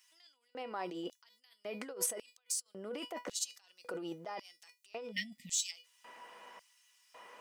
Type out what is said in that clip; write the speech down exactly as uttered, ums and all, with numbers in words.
ಉಳುಮೆ ಮಾಡಿ ಅದನ್ನ ನೆಡ್ಲು ಸರಿಪಡಿಸೋ ನುರಿತ ಕೃಷಿ ಕಾರ್ಮಿಕರು ಇದ್ದಾರೆ ಅಂತ ಕೇಳಿ ನಂಗೆ ಖುಷಿ ಆಯ್ತು.